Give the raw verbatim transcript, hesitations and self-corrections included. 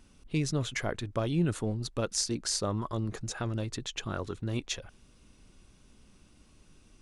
He is not attracted by uniforms, but seeks some uncontaminated child of nature.